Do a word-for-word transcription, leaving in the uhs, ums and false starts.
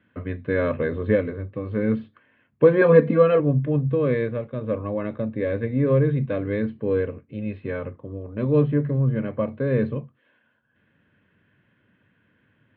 ambiente a redes sociales. Entonces, pues mi objetivo en algún punto es alcanzar una buena cantidad de seguidores y tal vez poder iniciar como un negocio que funcione aparte de eso.